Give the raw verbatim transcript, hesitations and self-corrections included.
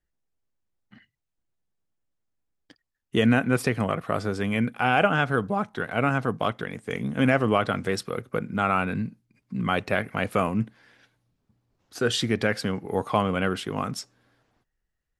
Yeah, and that, that's taking a lot of processing. And I don't have her blocked or I don't have her blocked or anything. I mean, I have her blocked on Facebook, but not on my tech my phone. So she could text me or call me whenever she wants.